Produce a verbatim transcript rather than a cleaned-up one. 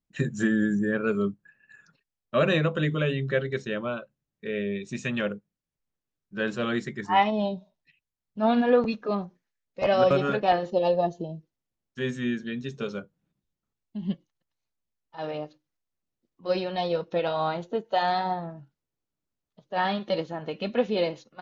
Sí, sí, sí, tienes razón. Ahora hay una película de Jim Carrey que se llama eh, Sí, señor. Entonces él solo dice que sí. Ay, no, no lo ubico, No, pero yo creo no, que ha de ser algo así. sí, sí, es bien chistosa. A ver, voy una yo, pero esta está, está interesante. ¿Qué prefieres?